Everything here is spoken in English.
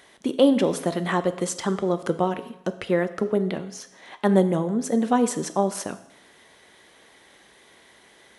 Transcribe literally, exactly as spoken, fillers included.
The angels that inhabit this temple of the body appear at the windows, and the gnomes and vices also.